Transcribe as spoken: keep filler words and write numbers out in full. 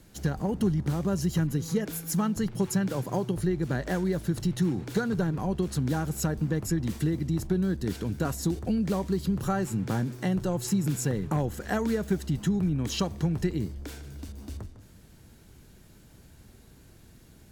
Autoliebhaber sichern sich jetzt zwanzig Prozent auf Autopflege bei Area zweiundfünfzig. Gönne deinem Auto zum Jahreszeitenwechsel die Pflege, die es benötigt, und das zu unglaublichen Preisen beim End-of-Season-Sale auf area zweiundfünfzig Bindestrich shop punkt de.